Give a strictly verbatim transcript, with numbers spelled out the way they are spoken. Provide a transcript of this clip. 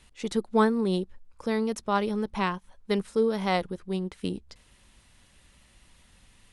She took one leap, clearing its body on the path, then flew ahead with winged feet.